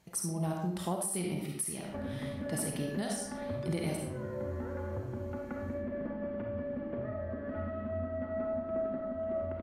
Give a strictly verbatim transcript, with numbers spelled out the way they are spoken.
sechs Monaten trotzdem infizieren. Das Ergebnis? In den ersten